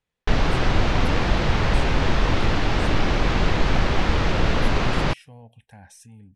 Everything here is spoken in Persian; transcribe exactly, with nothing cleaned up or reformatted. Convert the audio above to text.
شغل، تحصیل،